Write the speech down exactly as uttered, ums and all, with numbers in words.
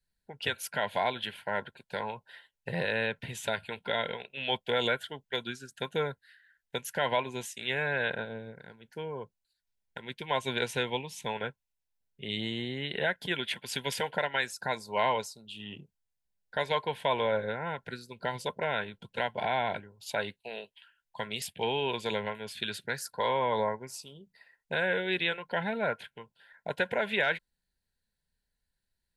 Com quinhentos cavalos de fábrica, então é, pensar que um, carro, um motor elétrico produz tanta, tantos cavalos assim é, é, é muito é muito massa ver essa evolução, né? E é aquilo, tipo, se você é um cara mais casual, assim, de casual que eu falo é, ah, preciso de um carro só pra ir pro trabalho, sair com, com a minha esposa, levar meus filhos pra escola, algo assim. É, eu iria no carro elétrico. Até pra viagem.